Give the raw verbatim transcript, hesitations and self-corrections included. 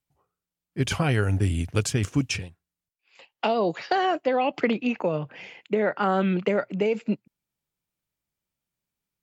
it's higher in the, let's say, food chain? Oh, they're all pretty equal. They're um they're they've